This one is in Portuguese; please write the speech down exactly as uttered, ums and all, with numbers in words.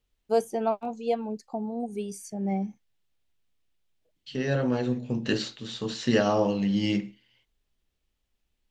você não via muito como um vício, né? Que era mais um contexto social ali.